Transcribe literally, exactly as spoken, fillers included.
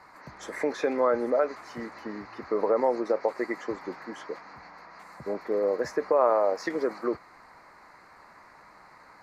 ce fonctionnement animal qui, qui, qui peut vraiment vous apporter quelque chose de plus, quoi. Donc euh, restez pas, si vous êtes bloqué